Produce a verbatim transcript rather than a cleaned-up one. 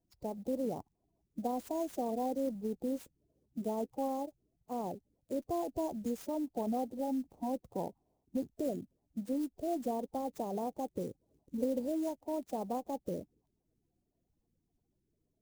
ᱥᱚᱛᱟᱵᱫᱤ ᱨᱮᱭᱟᱜ ᱫᱟᱥᱟᱭ ᱥᱚᱦᱨᱟᱭ ᱨᱮ ᱵᱨᱤᱴᱤᱥ ᱜᱟᱭᱠᱳᱣᱟᱲ ᱟᱨ ᱮᱴᱟᱜ ᱮᱴᱟᱜ ᱫᱤᱥᱚᱢ ᱯᱚᱱᱚᱛ ᱨᱮᱱ ᱯᱷᱟᱹᱫ ᱠᱚ ᱢᱤᱫᱴᱮᱱ ᱡᱩᱭᱛᱷᱟᱹ ᱡᱟᱨᱯᱟ ᱪᱟᱞᱟᱣ ᱠᱟᱛᱮ ᱞᱟᱹᱲᱦᱟᱹᱭᱤᱭᱟᱹ ᱠᱚ ᱪᱟᱵᱟ ᱠᱟᱛᱮ